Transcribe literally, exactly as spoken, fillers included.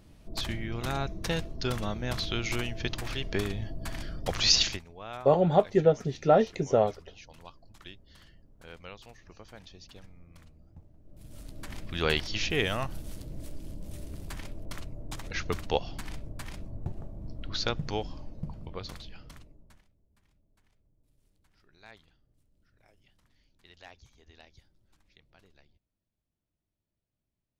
Sur la tête de ma mère, ce jeu il me fait trop flipper. En plus il fait noir. Warum habt ihr das nicht gleich gesagt? Je suis en noir complet. Euh, malheureusement je peux pas faire une facecam. Vous auriez kiffé hein. Je peux pas. Tout ça pour qu'on peut pas sortir. Je lag. Je lag. Il y a des lags, il y a des lags. J'aime pas les lags.